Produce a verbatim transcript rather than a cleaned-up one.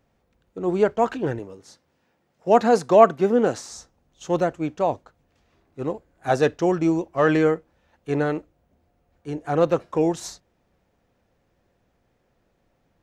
You know, we are talking animals. What has God given us so that we talk? You know, as I told you earlier in an in another course,